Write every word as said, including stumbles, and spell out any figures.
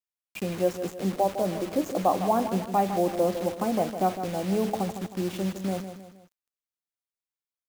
changes is important because about one in five voters will find themselves in a new constitution's nest.